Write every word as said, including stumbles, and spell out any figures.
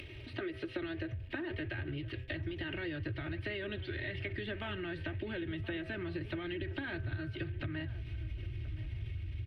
Sitä mistä sanoit, että päätetään niitä, että mitä rajoitetaan. Että se ei ole nyt ehkä kyse vaan noista puhelimista ja semmoisista, vaan ylipäätään, jotta me